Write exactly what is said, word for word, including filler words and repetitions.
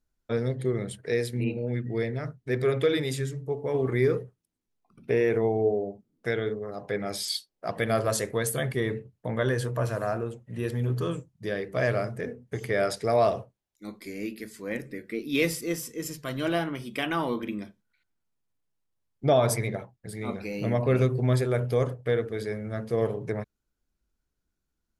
Los nocturnos es Sí. muy buena. De pronto el inicio es un poco aburrido, pero, pero apenas, apenas la secuestran, que póngale eso, pasará a los diez minutos, de ahí para adelante, te quedas clavado. Ok, qué fuerte. Ok. ¿Y es, es, es española, mexicana o gringa? No, es gringa, es Ok, gringa. No me ok. acuerdo cómo es el actor, pero pues es un actor de